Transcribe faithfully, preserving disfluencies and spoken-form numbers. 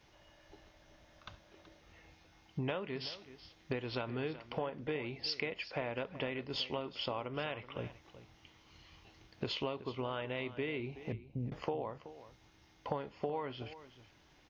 Notice that as I moved point B, Sketchpad updated the slopes automatically. The slope of line A B at point four, point four is a